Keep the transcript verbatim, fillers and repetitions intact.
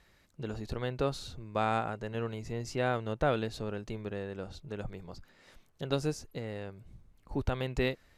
de los instrumentos va a tener una incidencia notable sobre el timbre de los, de los mismos. Entonces, eh, justamente